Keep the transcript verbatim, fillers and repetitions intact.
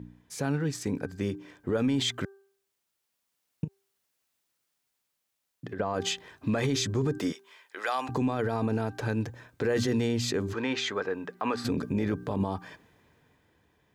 ꯁꯥꯟꯅꯔꯣꯏꯁꯤꯡ ꯑꯗꯨꯗꯤ ꯔꯃꯦꯁ ꯔꯥꯖ, ꯃꯍꯦꯁ ꯚꯨꯄꯇꯤ, ꯔꯥꯝꯀꯨꯃꯥꯔ ꯔꯥꯃꯅꯥꯊꯟ, ꯄ꯭ꯔꯖꯅꯦꯁ ꯚꯨꯅꯦꯁ꯭ꯋꯔꯟ ꯑꯃꯁꯨꯡ ꯅꯤꯔꯨꯄꯃꯥ